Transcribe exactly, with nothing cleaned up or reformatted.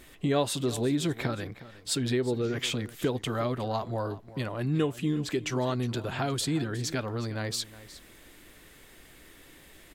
He also does laser cutting, so he's able to actually filter out a lot more, you know, and no fumes get drawn into the house either. He's got a really nice